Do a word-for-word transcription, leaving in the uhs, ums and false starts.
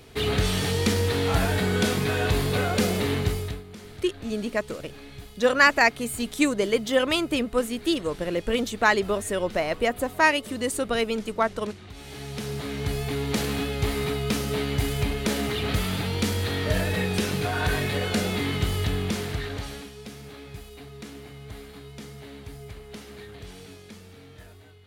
Gli indicatori. Giornata che si chiude leggermente in positivo per le principali borse europee. Piazza Affari chiude sopra i ventiquattro